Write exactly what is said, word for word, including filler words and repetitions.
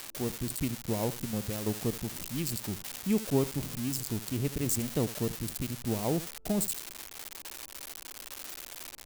corpo espiritual que modela o corpo físico e o corpo físico que representa o corpo espiritual,